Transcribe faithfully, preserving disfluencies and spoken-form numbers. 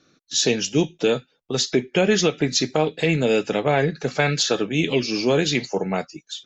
Sens dubte, l'escriptori és la principal eina de treball que fan servir els usuaris informàtics.